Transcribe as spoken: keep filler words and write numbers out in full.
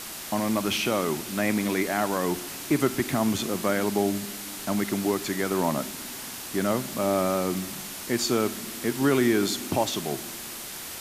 on another show, namely Arrow, if it becomes available and we can work together on it. You know, uh, it's a, it really is possible.